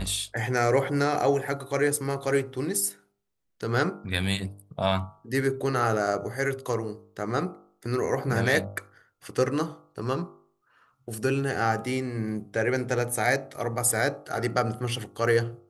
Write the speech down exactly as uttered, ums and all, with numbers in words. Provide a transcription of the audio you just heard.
ماشي. احنا رحنا اول حاجة قرية اسمها قرية تونس. تمام. جميل. اه. دي بتكون على بحيرة قارون. تمام. بنروح رحنا جميل. هناك، فطرنا. تمام. وفضلنا قاعدين تقريبا ثلاث ساعات أربع ساعات قاعدين بقى بنتمشى في القرية.